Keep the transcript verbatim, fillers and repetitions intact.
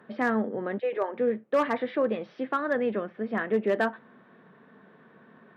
像我们这种就是都还是受点西方的那种思想，就觉得